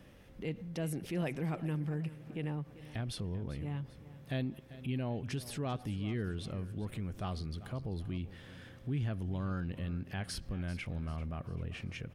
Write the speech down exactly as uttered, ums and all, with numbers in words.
it doesn't feel like they're outnumbered, you know? Absolutely. Yeah. And, you know, just throughout the years of working with thousands of couples, we we have learned an exponential amount about relationships.